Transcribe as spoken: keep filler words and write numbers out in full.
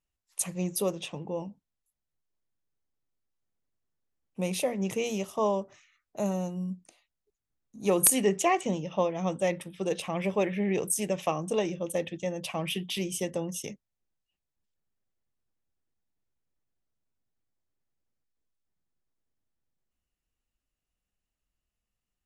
才可以做得成功。没事儿，你可以以后，嗯，有自己的家庭以后，然后再逐步的尝试，或者是有自己的房子了以后，再逐渐的尝试制一些东西。